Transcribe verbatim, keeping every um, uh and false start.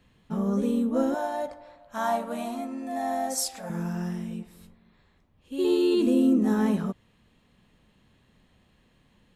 Hollywood, I win the strife, heeding thy